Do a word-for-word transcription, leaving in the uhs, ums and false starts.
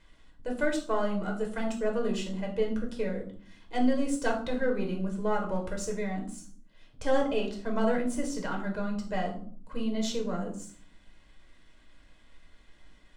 The first volume of the French Revolution had been procured, and Lily stuck to her reading with laudable perseverance, till at eight her mother insisted on her going to bed, queen as she was.